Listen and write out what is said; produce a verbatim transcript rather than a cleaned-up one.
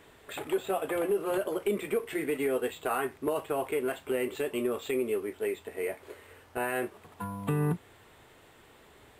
Just sort of do another little introductory video this time. More talking, less playing, certainly no singing, you'll be pleased to hear. Um,